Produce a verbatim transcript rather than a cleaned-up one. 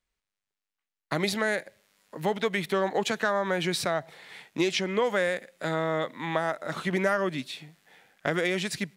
A my sme v období, v ktorom očakávame, že sa niečo nové uh, má ako keby narodiť. A ja vždy